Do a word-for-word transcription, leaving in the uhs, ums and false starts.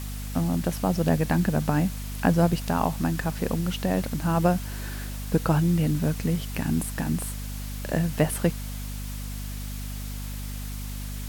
Äh, das war so der Gedanke dabei. Also habe ich da auch meinen Kaffee umgestellt und habe begonnen, den wirklich ganz, ganz äh, wässrig